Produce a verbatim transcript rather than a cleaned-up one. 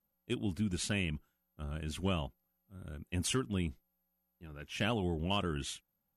it will do the same uh, as well. Uh, and certainly, you know, that shallower waters